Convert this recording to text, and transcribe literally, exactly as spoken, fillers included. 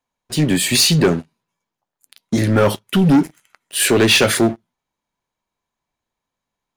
tentative de suicide. Ils meurent tous deux sur l'échafaud.